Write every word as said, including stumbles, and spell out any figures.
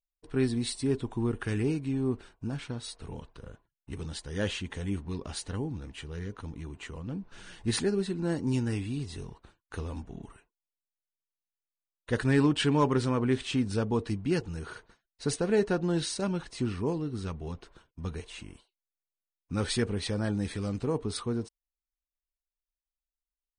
произвести эту кувырколегию наша острота, ибо настоящий калиф был остроумным человеком и ученым, и, следовательно, ненавидел каламбуры. Как наилучшим образом облегчить заботы бедных составляет одну из самых тяжелых забот богачей. Но все профессиональные филантропы сходятся